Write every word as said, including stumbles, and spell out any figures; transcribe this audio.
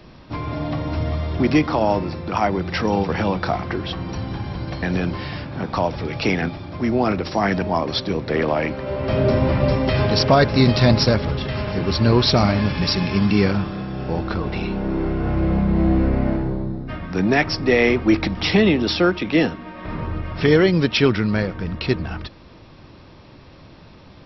We did call the Highway Patrol for helicopters, and then uh, called for the canine. We wanted to find them while it was still daylight. Despite the intense effort, there was no sign of missing India or Cody. The next day, we continued to search again. Fearing the children may have been kidnapped,